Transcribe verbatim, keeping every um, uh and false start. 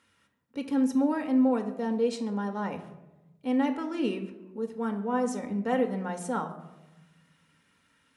becomes more and more the foundation of my life, and I believe with one wiser and better than myself.